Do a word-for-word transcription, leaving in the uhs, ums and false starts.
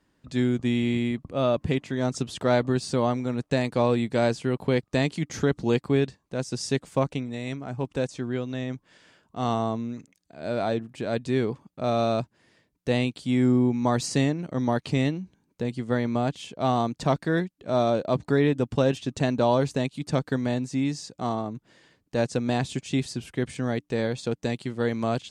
do the uh, Patreon subscribers, so I'm going to thank all you guys real quick. Thank you, Trip Liquid. That's a sick fucking name. I hope that's your real name. Um, I, I, I do. Uh, thank you, Marcin or Markin. Thank you very much. Um, Tucker uh, upgraded the pledge to ten dollars. Thank you, Tucker Menzies. Um, that's a Master Chief subscription right there, so thank you very much.